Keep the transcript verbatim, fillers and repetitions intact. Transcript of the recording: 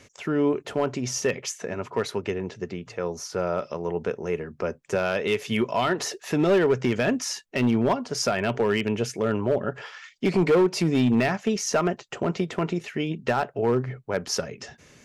through twenty-sixth. And of course, we'll get into the details uh, a little bit later. But uh, if you aren't familiar with the event and you want to sign up or even just learn more, you can go to the N A F I Summit twenty twenty-three dot org website.